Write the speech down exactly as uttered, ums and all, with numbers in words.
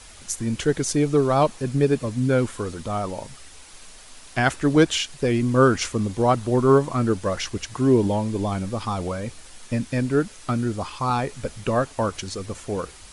as the intricacy of the route admitted of no further dialogue. After which they emerged from the broad border of underbrush which grew along the line of the highway, and entered under the high but dark arches of the fort.